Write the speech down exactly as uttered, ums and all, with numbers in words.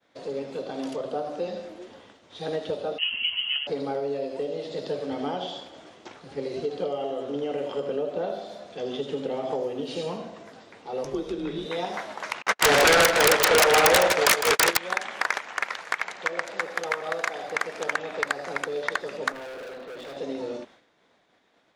Este evento tan importante, se han hecho tantas en Marbella de tenis, que esta es una más. Felicito a los niños recogepelotas, que habéis hecho un trabajo buenísimo, a los jueces de línea, y a todos los colaboradores, todos los colaboradores para que este torneo tenga tanto éxito como el que se ha tenido.